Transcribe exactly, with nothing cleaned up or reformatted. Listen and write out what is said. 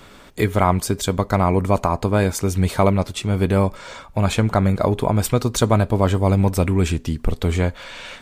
I v rámci třeba kanálu Dva tátové, jestli s Michalem natočíme video o našem coming outu a my jsme to třeba nepovažovali moc za důležitý, protože